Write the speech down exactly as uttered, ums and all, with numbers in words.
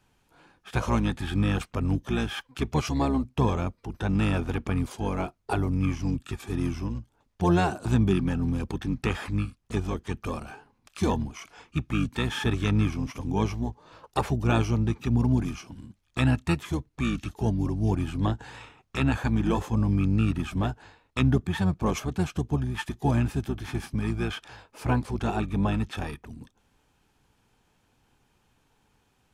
στα χρόνια της νέας πανούκλας και πόσο μάλλον τώρα που τα νέα δρεπανηφόρα αλωνίζουν και θερίζουν, πολλά δεν περιμένουμε από την τέχνη εδώ και τώρα. Κι όμως οι ποιητές σεργιανίζουν στον κόσμο αφού γκράζονται και μουρμουρίζουν. Ένα τέτοιο ποιητικό μουρμούρισμα, ένα χαμηλόφωνο μηνύρισμα, εντοπίσαμε πρόσφατα στο πολιτιστικό ένθετο της εφημερίδας Frankfurter Allgemeine Zeitung.